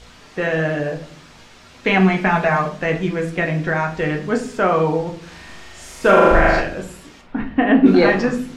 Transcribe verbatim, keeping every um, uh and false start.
the family found out that he was getting drafted was so, so precious. And yeah. I just,